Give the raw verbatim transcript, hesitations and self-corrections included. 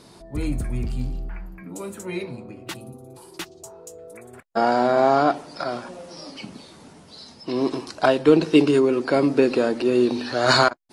Wait, Wiki. You want to ready, Wiki? Ah, uh, uh. mm, I don't think he will come back again.